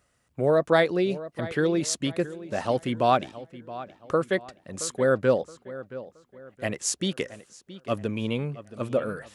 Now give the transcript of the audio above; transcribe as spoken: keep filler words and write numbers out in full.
More uprightly and purely speaketh the healthy body, perfect and square built, and it speaketh of the meaning of the earth.